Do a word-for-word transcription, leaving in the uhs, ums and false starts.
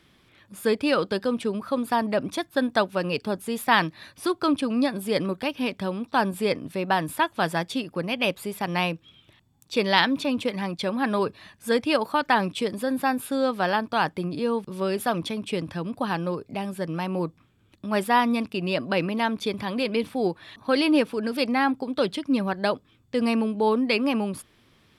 Giới thiệu tới công chúng không gian đậm chất dân tộc và nghệ thuật di sản, giúp công chúng nhận diện một cách hệ thống toàn diện về bản sắc và giá trị của nét đẹp di sản này. Triển lãm tranh truyện hàng trống Hà Nội giới thiệu kho tàng truyện dân gian xưa và lan tỏa tình yêu với dòng tranh truyền thống của Hà Nội đang dần mai một. Ngoài ra, nhân kỷ niệm bảy mươi năm chiến thắng Điện Biên Phủ, Hội Liên hiệp Phụ nữ Việt Nam cũng tổ chức nhiều hoạt động từ ngày mùng bốn đến ngày mùng